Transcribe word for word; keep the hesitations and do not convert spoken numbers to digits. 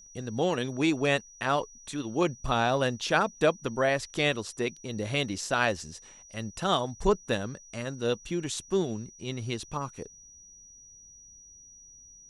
In the morning, we went out to the wood pile and chopped up the brass candlestick into handy sizes, and Tom put them and the pewter spoon in his pocket.